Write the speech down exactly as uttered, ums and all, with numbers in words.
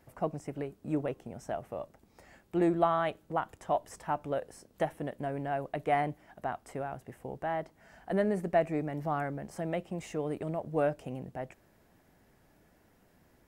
of cognitively, you're waking yourself up. Blue light, laptops, tablets, definite no-no, again, about two hours before bed. And then there's the bedroom environment, so making sure that you're not working in the bedroom.